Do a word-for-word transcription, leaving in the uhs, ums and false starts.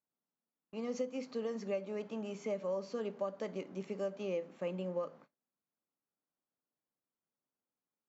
university students graduating this year have also reported difficulty in finding work